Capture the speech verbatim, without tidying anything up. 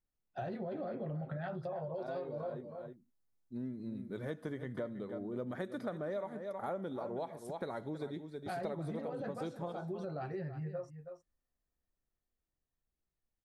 ايوه ايوه ايوه، لما كان قاعد وطلع وراه وظهر ايوه وراه. ايوه ايوه. امم الحته دي كانت جامده، ولما حته لما هي راحت عالم الارواح، الست العجوزه دي، الست ايوه العجوزه دي دي اللي بقول لك بقى، الست انقذتها. العجوزه اللي عليها دي هي.